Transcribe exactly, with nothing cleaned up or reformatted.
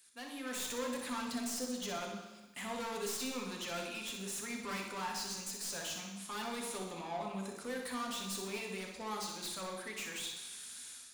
Then he restored the contents to the jug, held over the steam of the jug each of the three bright glasses in succession, finally filled them all, and with a clear conscience awaited the applause of his fellow creatures.